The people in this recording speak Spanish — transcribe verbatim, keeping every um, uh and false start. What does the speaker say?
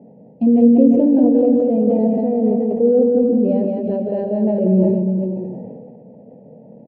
En el piso noble se encaja el escudo familiar labrado en arenisca.